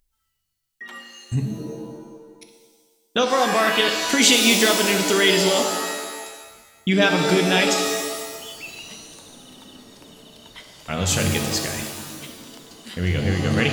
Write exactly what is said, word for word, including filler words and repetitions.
No problem, Barkit. Appreciate you dropping in with the raid as well. You have a good night. Alright, let's try to get this guy. Here we go, here we go. Ready?